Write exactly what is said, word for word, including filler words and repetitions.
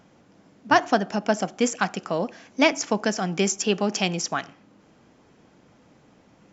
But for the purpose of this article, let's focus on this table tennis one.